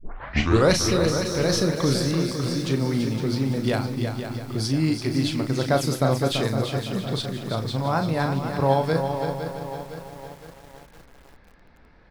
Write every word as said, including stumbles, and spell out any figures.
Per essere, per essere così, così genuini, così immediati, così che dici ma cosa cazzo stanno facendo? È tutto scriptato, sono anni e anni di prove.